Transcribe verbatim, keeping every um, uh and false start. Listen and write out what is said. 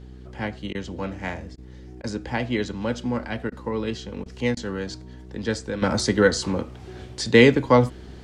pack years one has, as a pack year is a much more accurate correlation with cancer risk than just the amount of cigarettes smoked. Today, the qualification